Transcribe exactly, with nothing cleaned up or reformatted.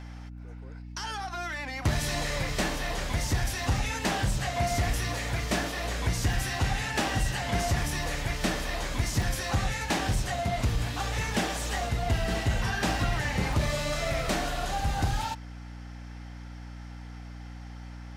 Go for it. I love her anyway.